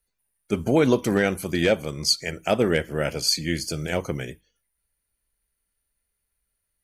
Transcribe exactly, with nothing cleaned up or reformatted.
The boy looked around for the ovens and other apparatus used in alchemy.